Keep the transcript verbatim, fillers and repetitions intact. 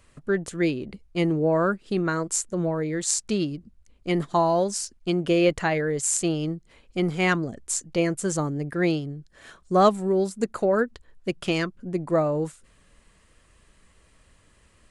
shepherds read. In war he mounts the warrior's steed. In halls, in gay attire is seen. In hamlets, dances on the green. Love rules the court, the camp, the grove.